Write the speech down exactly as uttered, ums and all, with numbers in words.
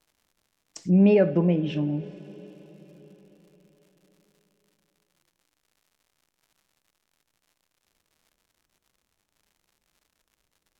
Medo mesmo.